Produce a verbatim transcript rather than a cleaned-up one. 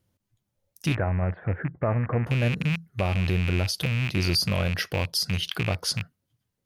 Die damals verfügbaren Komponenten waren den Belastungen dieses neuen Sports nicht gewachsen.